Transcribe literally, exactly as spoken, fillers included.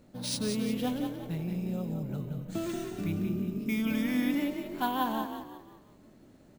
虽然没有楼碧绿的海，